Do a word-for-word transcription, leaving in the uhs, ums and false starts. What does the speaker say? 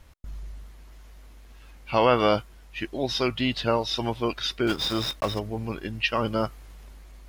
However, she also details some of her experiences as a woman in China.